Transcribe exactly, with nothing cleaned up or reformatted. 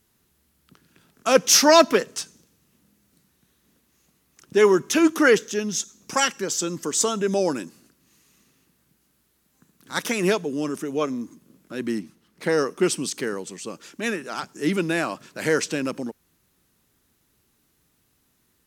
A trumpet. There were two Christians practicing for Sunday morning. I can't help but wonder if it wasn't maybe carol, Christmas carols or something. Man, it, I, even now, the hair stand up on the